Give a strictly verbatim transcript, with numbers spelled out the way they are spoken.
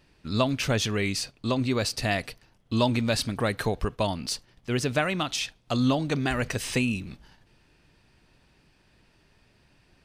long treasuries, long U S tech, long investment grade corporate bonds. There is a very much a long America theme